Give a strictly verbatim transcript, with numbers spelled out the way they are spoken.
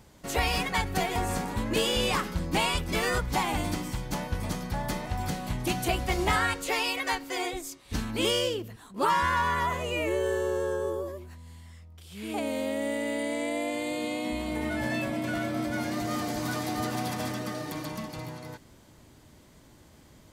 Train of Memphis, me, I make new plans. You take the night train to Memphis, leave while you can.